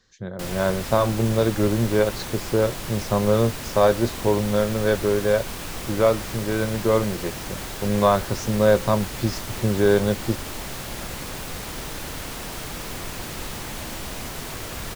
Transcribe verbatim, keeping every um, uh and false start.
düşünemem. Yani sen bunları görünce açıkçası insanların sadece sorunlarını ve böyle güzel düşüncelerini görmeyeceksin. Bunun arkasında yatan pis düşüncelerini, pis